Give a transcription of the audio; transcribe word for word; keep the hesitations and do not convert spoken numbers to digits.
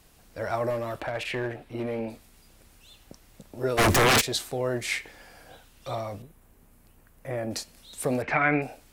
They're out on our pasture eating really delicious forage. Uh, and from the time